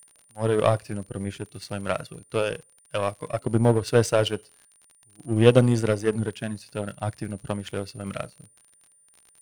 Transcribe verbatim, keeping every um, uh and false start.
moraju aktivno promišljati o svojem razvoju. To je, evo, ako, ako bi mogao sve sažeti u jedan izraz, jednu rečenicu, to je aktivno promišljaju o svojem razvoju.